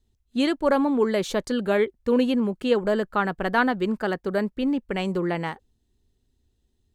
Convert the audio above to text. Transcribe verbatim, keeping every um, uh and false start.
இருபுறமும் உள்ள ஷட்டில்கள் துணியின் முக்கிய உடலுக்கான பிரதான விண்கலத்துடன் பின்னிப் பிணைந்துள்ளன.